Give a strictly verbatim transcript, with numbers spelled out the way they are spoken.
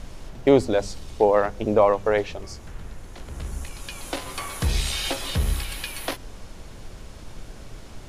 useless for indoor operations.